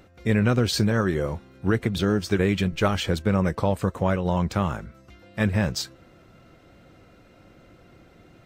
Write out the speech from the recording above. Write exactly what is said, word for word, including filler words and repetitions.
In another scenario, Rick observes that Agent Josh has been on the call for quite a long time. And hence,